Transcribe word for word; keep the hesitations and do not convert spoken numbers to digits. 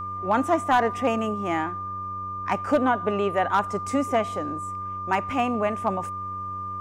Once I started training here, I could not believe that after two sessions, my pain went from a